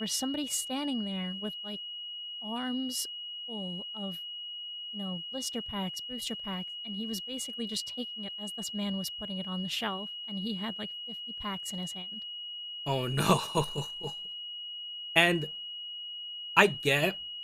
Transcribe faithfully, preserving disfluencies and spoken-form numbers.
was somebody standing there with like arms full of, you know, blister packs, booster packs, and he was basically just taking it as this man was putting it on the shelf, and he had like fifty packs in his hand. Oh no. And I get